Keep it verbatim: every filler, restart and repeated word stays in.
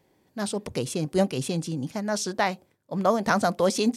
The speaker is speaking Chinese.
那时候不给现不用给现金，你看那时代我们龙永糖厂多先